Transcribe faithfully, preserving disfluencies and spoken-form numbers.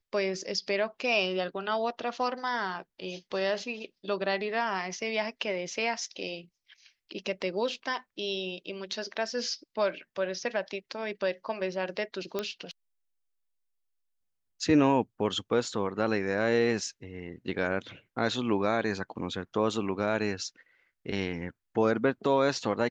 Pues espero que de alguna u otra forma eh, puedas i- lograr ir a ese viaje que deseas que, y que te gusta y, y muchas gracias por, por este ratito y poder conversar de tus gustos. Sí, no, por supuesto, ¿verdad? La idea es eh, llegar a esos lugares, a conocer todos esos lugares, eh, poder ver todo esto, ¿verdad?